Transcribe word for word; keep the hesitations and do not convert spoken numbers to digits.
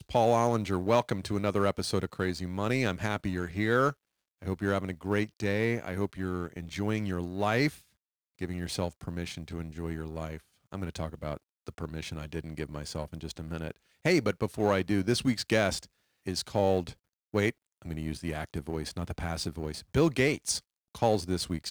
Paul Ollinger. Welcome to another episode of Crazy Money. I'm happy you're here. I hope you're having a great day. I hope you're enjoying your life, giving yourself permission to enjoy your life. I'm going to talk about the permission I didn't give myself in just a minute. Hey, but before I do, this week's guest is called, wait, I'm going to use the active voice, not the passive voice. Bill Gates calls this week's